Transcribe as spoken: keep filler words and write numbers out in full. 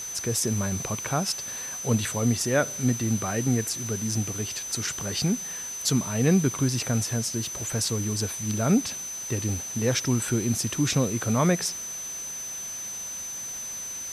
als Gäste in meinem Podcast. Und ich freue mich sehr, mit den beiden jetzt über diesen Bericht zu sprechen. Zum einen begrüße ich ganz herzlich Professor Josef Wieland, der den Lehrstuhl für Institutional Economics